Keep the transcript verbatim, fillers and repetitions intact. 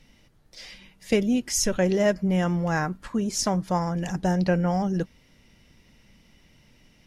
Félix se relève néanmoins puis s'en va en abandonnant le